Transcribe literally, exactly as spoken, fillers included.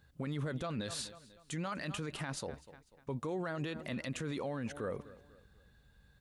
When you have done this, do not enter the castle, but go round it and enter the orange grove.